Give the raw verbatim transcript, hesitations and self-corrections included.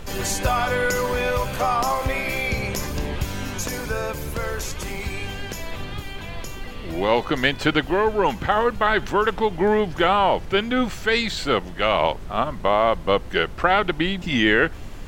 The starter will call me to the first tee. Welcome into the Grow Room, powered by Vertical Groove Golf, the new face of golf. I'm Bob Bupka, proud to be here